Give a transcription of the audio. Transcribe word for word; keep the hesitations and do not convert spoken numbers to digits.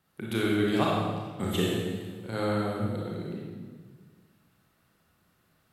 De gras. OK. Heu